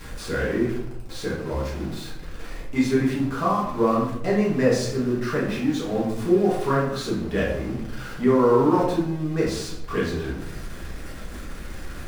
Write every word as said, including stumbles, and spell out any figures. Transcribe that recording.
say, said Rogers, is that if you can't run any mess in the trenches on four francs a day, you're a rotten mess, President.